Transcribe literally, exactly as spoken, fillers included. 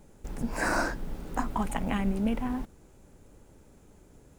ออกจากงานนี้ไม่ได้